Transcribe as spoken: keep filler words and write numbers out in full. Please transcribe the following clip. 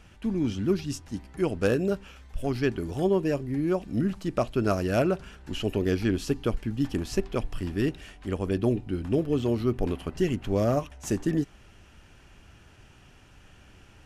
Toulouse Logistique Urbaine, projet de grande envergure, multipartenarial, où sont engagés le secteur public et le secteur privé. Il revêt donc de nombreux enjeux pour notre territoire. Cette émission